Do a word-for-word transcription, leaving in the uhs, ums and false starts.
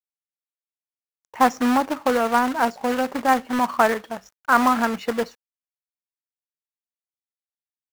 تصمیمات خداوند از قدرت درک ما خارج است، اما همیشه به